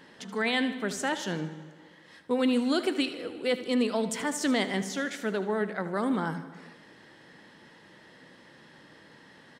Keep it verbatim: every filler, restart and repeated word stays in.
grand procession. But when you look at the in the Old Testament and search for the word aroma,